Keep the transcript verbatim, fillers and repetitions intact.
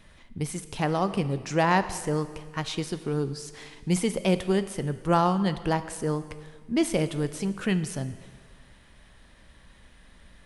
Missus Kellogg in a drab silk, ashes of rose, Missus Edwards in a brown and black silk, Miss Edwards in crimson,